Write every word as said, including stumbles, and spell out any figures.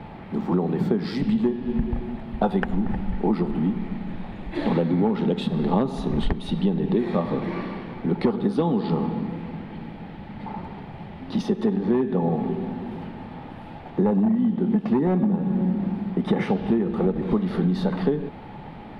Nous voulons en effet jubiler avec vous aujourd'hui dans la louange et l'action de grâce, et nous sommes si bien aidés par le chœur des anges qui s'est élevé dans la nuit de Bethléem et qui a chanté à travers des polyphonies sacrées